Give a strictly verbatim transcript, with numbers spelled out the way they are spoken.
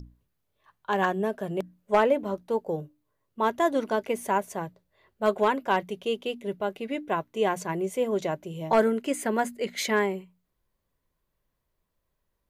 आराधना करने वाले भक्तों को माता दुर्गा के साथ साथ भगवान कार्तिकेय की कृपा की भी प्राप्ति आसानी से हो जाती है और उनकी समस्त इच्छाएं